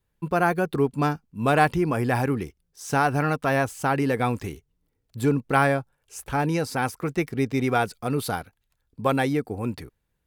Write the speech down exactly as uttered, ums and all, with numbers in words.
परम्परागत रूपमा, मराठी महिलाहरूले साधारणतया साडी लगाउँथे, जुन प्रायः स्थानीय सांस्कृतिक रीतिरिवाजअनुसार बनाइएको हुन्थ्यो।